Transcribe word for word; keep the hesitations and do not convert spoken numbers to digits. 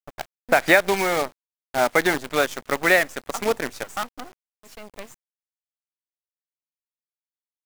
Так, я думаю, пойдемте туда еще прогуляемся, посмотрим сейчас. Ага, очень красиво.